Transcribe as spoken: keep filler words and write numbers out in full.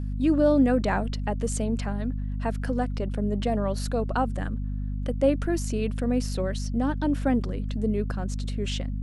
You will, no doubt, at the same time, have collected from the general scope of them that they proceed from a source not unfriendly to the new Constitution.